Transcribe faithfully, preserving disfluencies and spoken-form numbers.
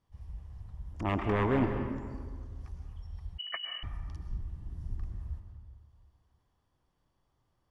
Onto a ring.